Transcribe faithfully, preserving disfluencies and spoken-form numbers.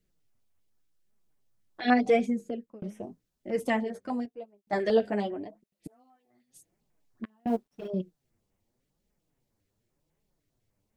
Ah, ya hiciste el curso. Estás es como implementándolo con algunas personas. Ah, ok.